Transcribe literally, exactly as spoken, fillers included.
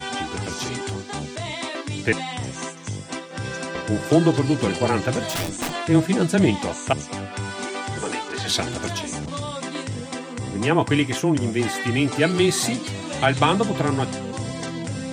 Per un fondo prodotto al quaranta per cento e un finanziamento a sessanta per cento. Veniamo a quelli che sono gli investimenti ammessi. Al bando potranno